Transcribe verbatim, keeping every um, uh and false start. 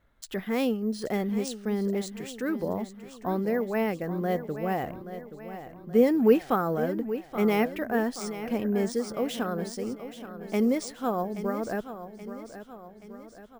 Mister Haynes and his friend Mister Struble on their wagon led the way. Then we followed, and after us came Missus O'Shaughnessy, and Miss Hull brought up